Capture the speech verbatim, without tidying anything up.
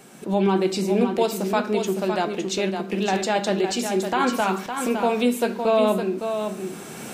vom lua decizii. Nu pot să fac niciun fel de aprecieri cu privire la ceea ce a decis instanța. Sunt convinsă că